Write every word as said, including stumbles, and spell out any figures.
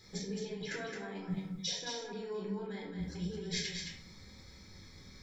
began troubling some of the old woman, but he was